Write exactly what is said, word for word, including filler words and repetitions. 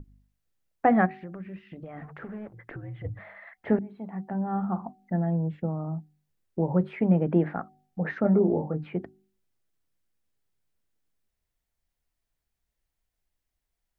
半小时不是时间，除非除非是，除非是他刚刚好，相当于说我会去那个地方，我顺路我会去的。